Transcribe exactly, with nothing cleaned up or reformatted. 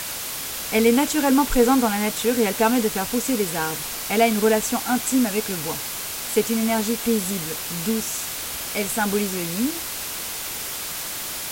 Elle est naturellement présente dans la nature et elle permet de faire pousser les arbres. Elle a une relation intime avec le bois. C'est une énergie paisible, douce. Elle symbolise le yin.